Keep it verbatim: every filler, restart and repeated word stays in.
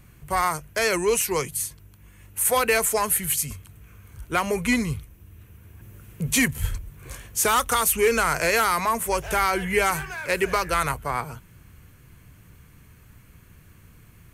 pa eh Rolls Royce, Ford F one fifty, Lamborghini, Jeep. Sa cars we na eh amanfo ta wia e de ba Ghana pa.